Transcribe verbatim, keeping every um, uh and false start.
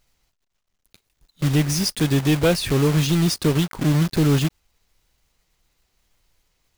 Il existe des débats sur l'origine historique ou mythologique.